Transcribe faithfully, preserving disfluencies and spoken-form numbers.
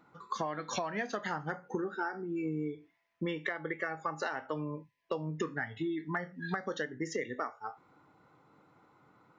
ขอขออนุญาตสอบถามครับคุณลูกค้ามีมีการบริการความสะอาดตรงตรงจุดไหนที่ไม่ไม่พอใจเป็นพิเศษหรือเปล่าครับ